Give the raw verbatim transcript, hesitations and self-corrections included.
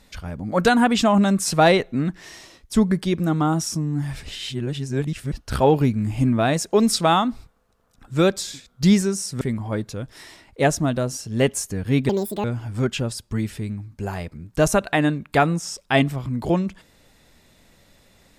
Beschreibung. Und dann habe ich noch einen zweiten, zugegebenermaßen, ich lösche es nicht, traurigen Hinweis. Und zwar wird dieses Briefing heute erstmal das letzte regelmäßige Wirtschaftsbriefing bleiben. Das hat einen ganz einfachen Grund.